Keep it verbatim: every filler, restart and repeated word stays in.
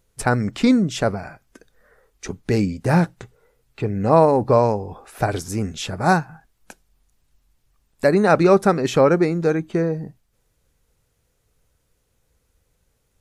تمکین شود، چو بیدق که ناگاه فرزین شود. در این ابیات هم اشاره به این داره که